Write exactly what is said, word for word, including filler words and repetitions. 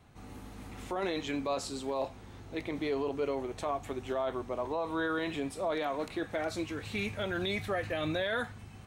front engine buses, well, they can be a little bit over the top for the driver, but I love rear engines. Oh yeah, look here, passenger heat underneath right down there.